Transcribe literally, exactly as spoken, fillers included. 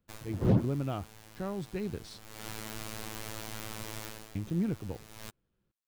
Faithful Glimina, Charles Davis. Incommunicable.